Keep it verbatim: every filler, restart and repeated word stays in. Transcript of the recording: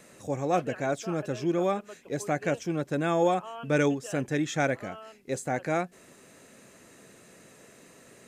خۆرهەڵات دەکات چوونەتە ژوورەوە ئێستاکە چوونەتە ناوەوە بەرەو سنتەری شارەکە ئێستاکە